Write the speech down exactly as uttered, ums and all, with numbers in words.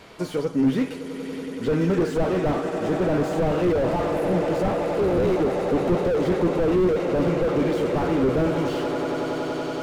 Sur cette musique, j'animais des soirées, dans, j'étais dans les soirées euh, rap, tout ça. Et j'ai côtoyé dans une boîte de nuit sur Paris, le Bain Douche.